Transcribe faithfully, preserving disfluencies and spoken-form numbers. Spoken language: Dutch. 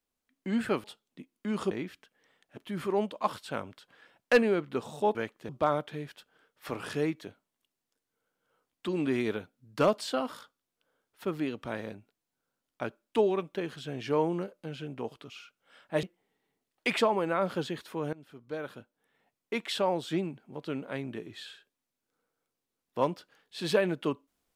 U verwant die u heeft, hebt u veronachtzaamd en u hebt de God die gebaard heeft vergeten. Toen de Heere dat zag, verwierp hij hen uit toorn tegen zijn zonen en zijn dochters. Hij zei, ik zal mijn aangezicht voor hen verbergen. Ik zal zien wat hun einde is. Want ze zijn het tot